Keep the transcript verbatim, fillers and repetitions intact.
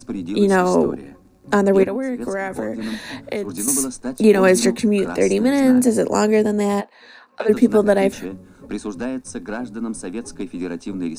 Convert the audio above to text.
you know, on their way to work, wherever. It's, you know, is your commute thirty minutes? Is it longer than that? Other people that I've